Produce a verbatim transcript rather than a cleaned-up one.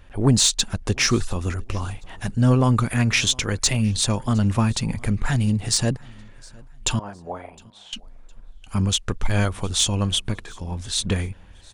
I winced at the truth of the reply, and no longer anxious to retain so uninviting a companion, he said, "Time wanes. I must prepare for the solemn spectacle of this day.